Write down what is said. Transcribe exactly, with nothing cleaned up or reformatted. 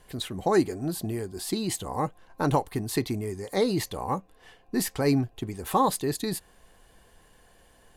Hopkins from Huygens near the C star and Hopkins City near the A star, this claim to be the fastest is